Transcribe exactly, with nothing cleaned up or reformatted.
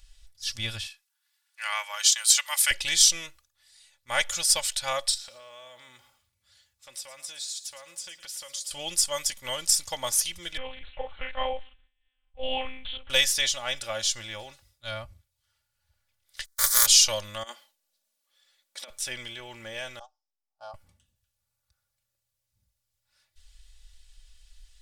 ist schwierig. Ja, weiß ich nicht. Ich habe mal verglichen, Microsoft hat ähm, von zwanzig zwanzig bis zwanzig zweiundzwanzig neunzehn Komma sieben Millionen Xbox verkauft und PlayStation einunddreißig Millionen. Ja. Das ist schon, ne? Knapp zehn Millionen mehr, ne? Ja.